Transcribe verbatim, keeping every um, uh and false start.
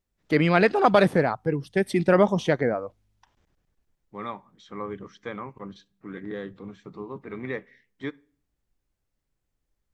Que mi maleta no aparecerá, pero usted sin trabajo se ha quedado. Bueno, eso lo dirá usted, ¿no? Con esa chulería y con eso todo. Pero mire, yo